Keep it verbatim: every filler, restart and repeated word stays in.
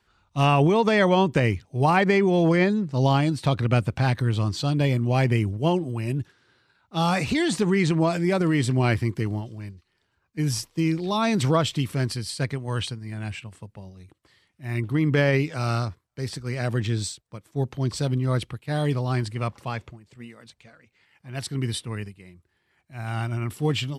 Uh, will they or won't they? Why they will win, the Lions, talking about the Packers on Sunday, and why they won't win. Uh, here's the reason why. The other reason why I think they won't win is the Lions' rush defense is second worst in the National Football League. And Green Bay uh, basically averages, what, four point seven yards per carry. The Lions give up five point three yards a carry. And that's going to be the story of the game. And unfortunately,